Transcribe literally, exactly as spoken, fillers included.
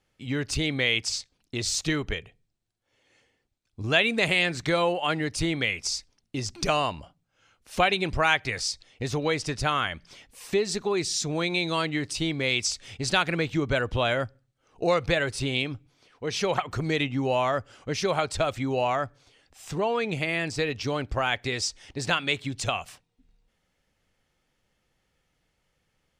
your teammates is stupid. Letting the hands go on your teammates is dumb. Fighting in practice is a waste of time. Physically swinging on your teammates is not going to make you a better player or a better team or show how committed you are or show how tough you are. Throwing hands at a joint practice does not make you tough.